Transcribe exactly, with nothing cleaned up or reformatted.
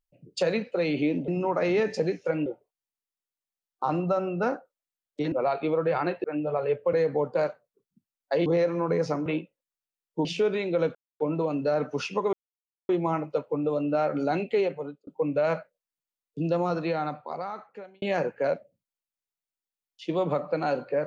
சரித்திரைகி, என்னுடைய சரித்திரங்கள் அந்தந்த எண்களால், இவருடைய அனைத்து எண்களால் எப்படி போட்டார்? ஐவேரனுடைய சம்பி ஐஸ்வர்யங்களை கொண்டு வந்தார், புஷ்பக விமானத்தை கொண்டு வந்தார், லங்கையை பறித்து கொண்டார். இந்த மாதிரியான பராக்கிரமியா இருக்கார், சிவபக்தனா இருக்கார்.